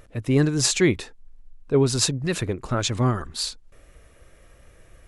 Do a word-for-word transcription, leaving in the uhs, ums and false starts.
At the end of the street, there was a significant clash of arms.